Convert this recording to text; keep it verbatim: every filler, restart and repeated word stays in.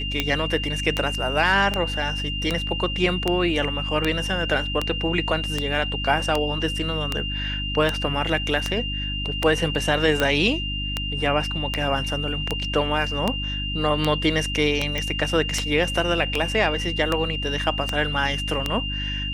que ya no te tienes que trasladar, o sea, si tienes poco tiempo y a lo mejor vienes en el transporte público antes de llegar a tu casa o a un destino donde puedas tomar la clase, pues puedes empezar desde ahí y ya vas como que avanzándole un poquito más, ¿no? No, no tienes que, en este caso de que si llegas tarde a la clase, a veces ya luego ni te deja pasar el maestro, ¿no?